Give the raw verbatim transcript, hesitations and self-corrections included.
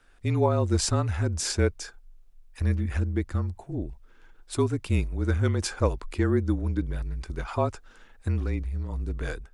Meanwhile the sun had set, and it had become cool. So the king, with the hermit's help, carried the wounded man into the hut and laid him on the bed.